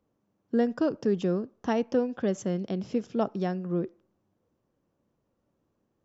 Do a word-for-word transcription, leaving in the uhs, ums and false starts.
Lengkok Tujoh Tai Thong Crescent and Fifth Lok Yang Road